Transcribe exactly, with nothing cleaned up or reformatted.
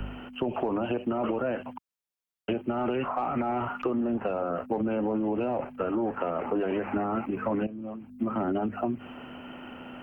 ส่งผลเฮ็ดนาบ่ได้เฮ็ดนาเลยพระนาต้นนึงก็บ่แม่บ่อยู่แล้วแต่ลูกก็บ่อยากเฮ็ดนาที่เข้าในเมืองมาหางานทำ